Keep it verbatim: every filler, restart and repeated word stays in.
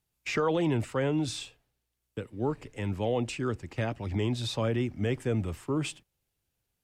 Charlene and friends that work and volunteer at the Capital Humane Society make them the first